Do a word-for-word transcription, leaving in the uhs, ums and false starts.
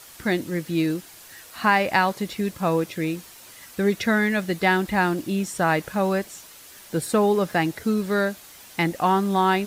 print review, high-altitude poetry, the return of the Downtown East Side Poets, the Soul of Vancouver, and online